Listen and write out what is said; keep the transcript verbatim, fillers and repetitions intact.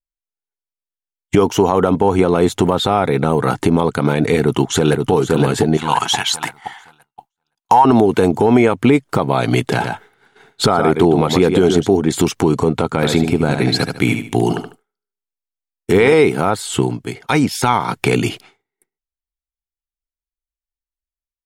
Juoksuhaudan pohjalla istuva Saari naurahti Malkamäen ehdotukselle poikalaisen iloisesti. On muuten komia plikka vai mitä? Saari tuumasi ja työnsi puhdistuspuikon takaisin kiväärinsä piippuun. Ei hassumpi, ai saakeli.